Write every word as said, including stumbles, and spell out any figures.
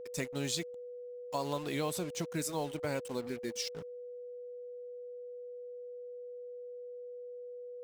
teknolojik anlamda iyi olsa birçok krizin olduğu bir hayat olabilir diye düşünüyorum.